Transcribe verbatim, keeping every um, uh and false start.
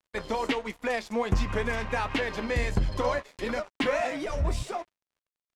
Dodo, we flash more in Jeep and that Benjamins. Throw it in the bed. Yo, what's up?